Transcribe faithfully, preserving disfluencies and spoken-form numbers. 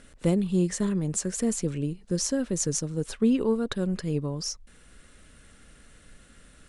Then he examined successively the surfaces of the three overturned tables.